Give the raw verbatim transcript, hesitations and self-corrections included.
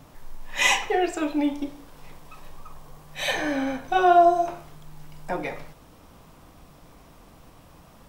You're so sneaky. Uh, okay.